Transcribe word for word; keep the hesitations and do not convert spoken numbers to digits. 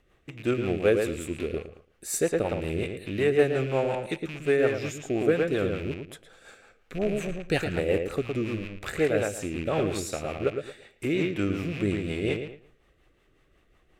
de mauvaises odeurs. Cette année, l'événement est ouvert jusqu'au vingt et un août pour vous permettre de vous prélasser dans le sable et de vous baigner